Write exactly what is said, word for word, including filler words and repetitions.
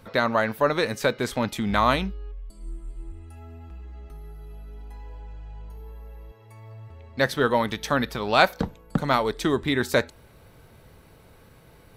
down right in front of it and set this one to nine. Next, we are going to turn it to the left, come out with two repeaters set